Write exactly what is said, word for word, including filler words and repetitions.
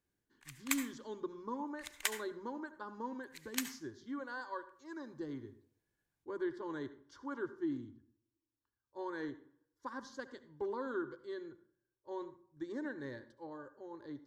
views on the moment, on a moment-by-moment basis. You and I are inundated, whether it's on a Twitter feed, on a five-second blurb in on the internet, or on a